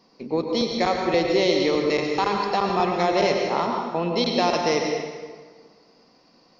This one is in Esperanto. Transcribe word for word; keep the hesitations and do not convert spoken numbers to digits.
Gotika preĝejo de Sankta Margareta, fondita de